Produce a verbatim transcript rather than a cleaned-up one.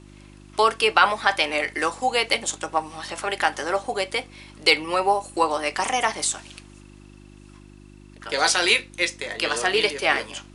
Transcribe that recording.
porque vamos a tener los juguetes, nosotros vamos a ser fabricantes de los juguetes del nuevo juego de carreras de Sonic. Que va a salir este año. Que va a salir este año.